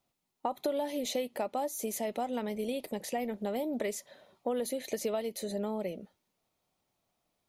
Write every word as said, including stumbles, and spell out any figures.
Abdullahi Sheikh Abbasi sai parlamendi liikmeks läinud novembris, olles ühtlasi valitsuse noorim.